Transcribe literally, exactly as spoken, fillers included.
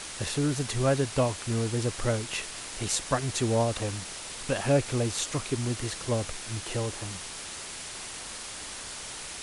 As soon as the two-headed dog knew of his approach, he sprang toward him, but Hercules struck him with his club and killed him.